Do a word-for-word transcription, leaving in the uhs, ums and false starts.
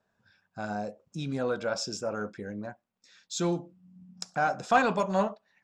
uh, email addresses that are appearing there. So uh, the final button on it